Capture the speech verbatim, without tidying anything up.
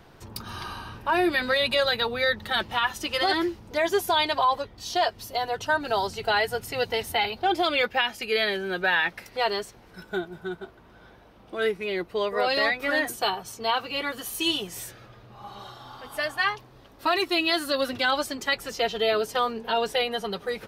I remember you get like a weird kind of pass to get Look, in. There's a sign of all the ships and their terminals, you guys. Let's see what they say. Don't tell me your pass to get in is in the back. Yeah, it is. What are you thinking? You're pull over Royal up there and get Princess, it? Navigator of the Seas. It says that? Funny thing is, is, it was in Galveston, Texas yesterday. I was telling, I was saying this on the pre